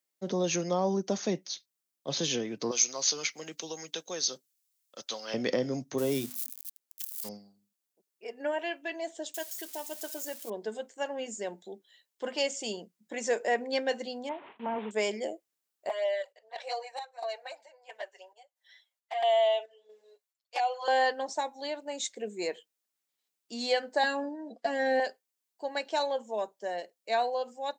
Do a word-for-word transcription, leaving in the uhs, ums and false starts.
o telejornal e está feito. Ou seja, e o telejornal sabemos que manipula muita coisa. Então é, é mesmo por aí. Não... não era bem nesse aspecto que eu estava-te a fazer pergunta. Eu vou-te dar um exemplo. Porque é assim, por exemplo, a minha madrinha mais velha, uh, na realidade ela é mãe da minha madrinha, uh, ela não sabe ler nem escrever. E então, uh, como é que ela vota? Ela vota